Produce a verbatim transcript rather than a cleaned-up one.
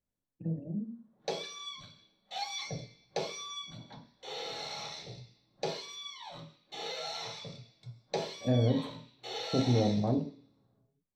Mhm. Evet. Çok normal.